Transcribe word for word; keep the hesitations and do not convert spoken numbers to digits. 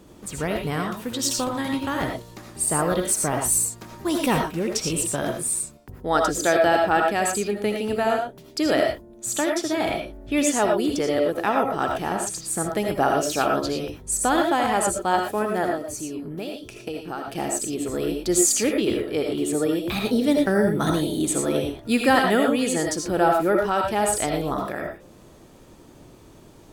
It's right now for just twelve ninety-five. Salad Express. Wake up your taste buds. Want to start that podcast you've been thinking about? Do it. Start today. Here's how we did it with our podcast, Something About Astrology. Spotify has a platform that lets you make a podcast easily, distribute it easily, and even earn money easily. You've got no reason to put off your podcast any longer.